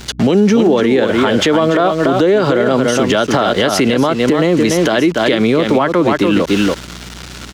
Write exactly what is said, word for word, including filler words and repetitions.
Manju warrior हांचे वांगडा उदयहरणम सुजाता ह्या सिनेमांत तिणें विस्तारीत कॅमियोत वांटो घेतिल्लो.